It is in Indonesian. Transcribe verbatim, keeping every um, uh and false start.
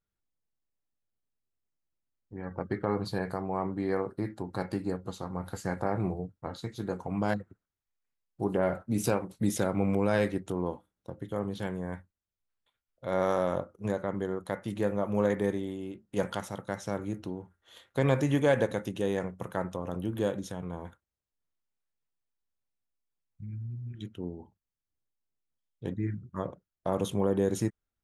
Ya, tapi kalau misalnya kamu ambil itu K tiga bersama kesehatanmu, pasti sudah combine, udah bisa bisa memulai gitu loh. Tapi kalau misalnya eh, nggak ambil K tiga, nggak mulai dari yang kasar-kasar gitu, kan nanti juga ada K tiga yang perkantoran juga di sana. Hmm, gitu. Jadi ha- harus mulai dari situ.